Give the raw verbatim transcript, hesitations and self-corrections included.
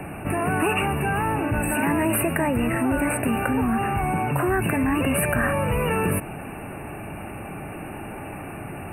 知らない世界へ踏み出していくのは怖くないですか？